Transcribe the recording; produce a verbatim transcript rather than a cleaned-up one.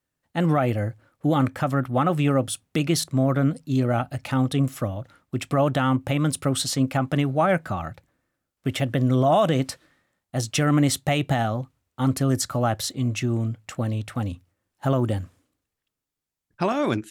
and writer who uncovered one of Europe's biggest modern-era accounting fraud, which brought down payments processing company Wirecard, which had been lauded as Germany's PayPal until its collapse in June twenty twenty. Hello, Dan. Hello, and